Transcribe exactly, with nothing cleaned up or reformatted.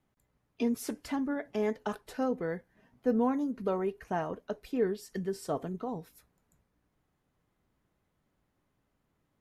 In September and October, the Morning Glory cloud appears in the southern Gulf.